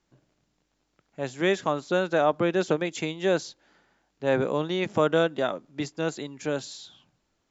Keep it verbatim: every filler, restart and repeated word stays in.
has raised concerns that operators will make changes that will only further their business interests